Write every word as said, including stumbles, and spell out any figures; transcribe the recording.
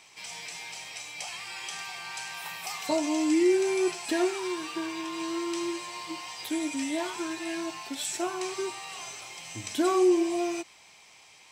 Follow you down to the eye of the sun. Don't worry.